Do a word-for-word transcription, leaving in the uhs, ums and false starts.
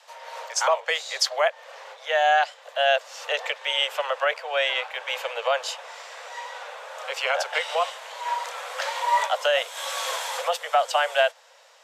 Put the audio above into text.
It's Ouch. bumpy, it's wet. Yeah, uh, it could be from a breakaway, it could be from the bunch. If you had uh, to pick one? I'd say it must be about time that